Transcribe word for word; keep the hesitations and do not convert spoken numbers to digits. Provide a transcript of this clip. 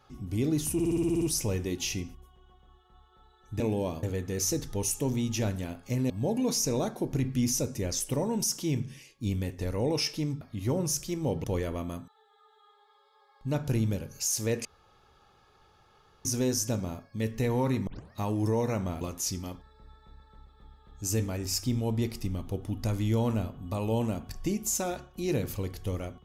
bili su sljedeći. Delo devedeset posto viđanja Ene moglo se lako pripisati astronomskim i meteorološkim jonskim pojavama. Na primjer, svetlim zvezdama, meteorima, aurorama, lacima, zemaljskim objektima poput aviona, balona, ptica i reflektora.